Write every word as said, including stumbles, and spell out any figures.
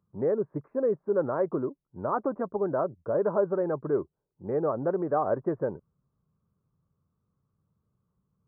నేను శిక్షణ ఇస్తున్న నాయకులు నాతో చెప్పకుండా గైర్హాజరైనప్పుడు నేను అందరి మీద అరిచేశాను.